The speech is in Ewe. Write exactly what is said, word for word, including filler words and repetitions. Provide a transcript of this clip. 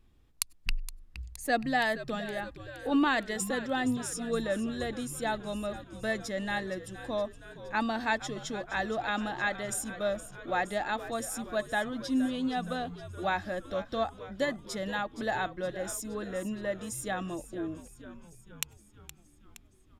Se blaetɔ̃lia, womaɖe seɖoanyi siwo le nuléɖi sia gɔme be dzena le dukɔ, ame hatsotso alo ame aɖe si be wòaɖe afɔ si ƒe taɖodzinue nye be wòahe tɔtɔ de dzena kple ablɔɖe siwo le nuléɖi sia me o.